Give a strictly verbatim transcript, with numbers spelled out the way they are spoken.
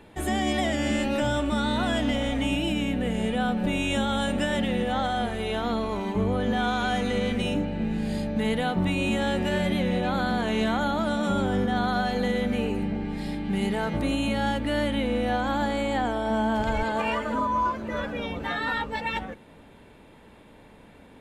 मेरा पिया घर आया लालनी, मेरा पिया घर आया।